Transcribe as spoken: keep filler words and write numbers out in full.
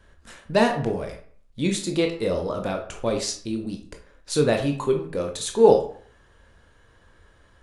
That boy used to get ill about twice a week so that he couldn't go to school.